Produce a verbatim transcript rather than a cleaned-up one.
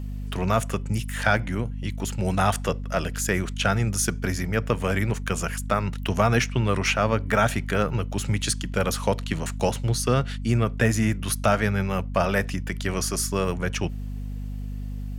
астронавтът Ник Хагю и космонавтът Алексей Овчанин да се приземят аварийно в Казахстан. Това нещо нарушава графика на космическите разходки в космоса и на тези доставяне на палети, такива с вече от